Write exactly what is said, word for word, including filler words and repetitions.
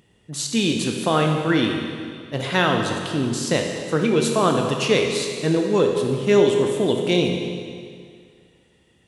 and steeds of fine breed, and hounds of keen scent, for he was fond of the chase, and the woods and hills were full of game.